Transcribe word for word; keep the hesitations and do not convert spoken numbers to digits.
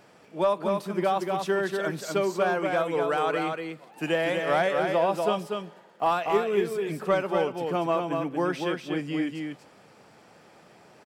Welcome, Welcome to the Gospel, to the Gospel Church. Church. I'm so I'm glad so we got a little rowdy, rowdy today, today, right? right? It was awesome. awesome. Uh, it, uh, was it was incredible, incredible to come, to come up and, and worship, worship with you. With you.